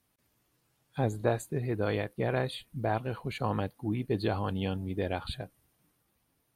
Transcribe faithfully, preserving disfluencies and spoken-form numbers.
از دست هدایتگرش برق خوشامدگویی به جهانیان میدرخشد.